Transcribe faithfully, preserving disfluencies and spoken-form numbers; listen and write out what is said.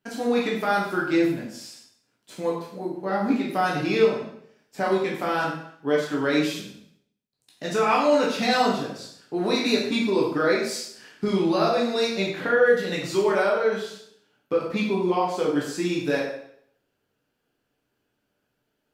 That's when we can find forgiveness. It's where we can find healing. It's how we can find restoration. And so I want to challenge us. Will we be a people of grace who lovingly encourage and exhort others, but people who also receive that